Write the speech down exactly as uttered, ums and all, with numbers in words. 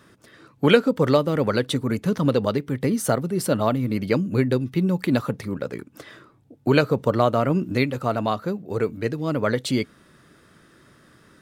உலக பொருளாதார வளர்ச்சி குறித்த தமது மதிப்பீட்டை சர்வதேச நாணய நிதியம் மீண்டும் பின்னோக்கி நகர்த்தியுள்ளது. உலக பொருளாதாரம் நீண்ட காலமாக ஒரு மெதுவான வளர்ச்சியை